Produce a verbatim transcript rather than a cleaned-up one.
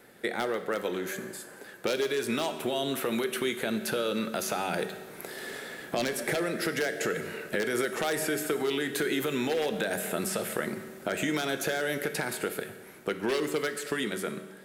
The Arab revolutions, but it is not one from which we can turn aside. On its current trajectory, it is a crisis that will lead to even more death and suffering, a humanitarian catastrophe, the growth of extremism,